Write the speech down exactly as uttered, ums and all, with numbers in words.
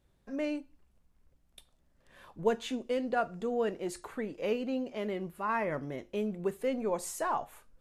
Me, what you end up doing is creating an environment in within yourself